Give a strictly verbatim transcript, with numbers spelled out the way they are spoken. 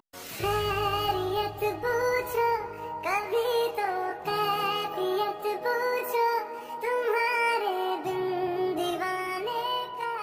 खैरियत पूछो कभी तो कैफियत पूछो तुम्हारे बिन दीवाने का।